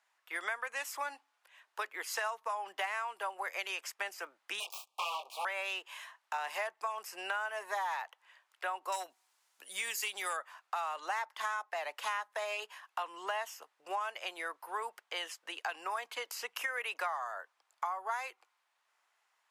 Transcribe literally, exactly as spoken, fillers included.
Do you remember this one? Put your cell phone down. Don't wear any expensive Beats, Ray uh, headphones. None of that. Don't go using your uh, laptop at a cafe unless one in your group is the anointed security guard. All right?